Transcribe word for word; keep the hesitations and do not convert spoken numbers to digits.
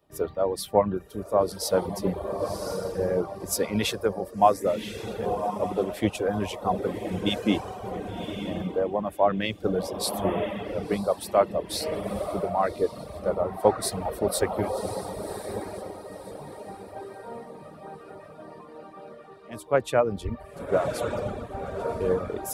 That was formed in two thousand seventeen. Uh, it's an initiative of Masdar, uh, Abu Dhabi Future Energy Company, and B P. And uh, one of our main pillars is to uh, bring up startups to the market that are focusing on food security. And it's quite challenging, to be honest with you. Uh, it's